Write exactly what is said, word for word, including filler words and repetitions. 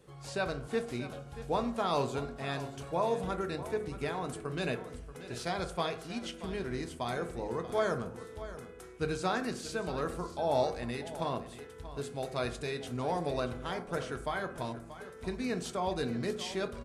seven fifty, one thousand, and twelve fifty gallons per minute to satisfy each community's fire flow requirements. The design is similar for all N H pumps. This multi-stage normal and high-pressure fire pump can be installed in midship